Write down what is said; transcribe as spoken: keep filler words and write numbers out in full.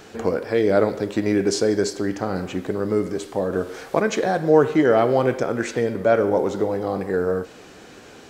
Put, hey, I don't think you needed to say this three times. You can remove this part. Or why don't you add more here? I wanted to understand better what was going on here. Or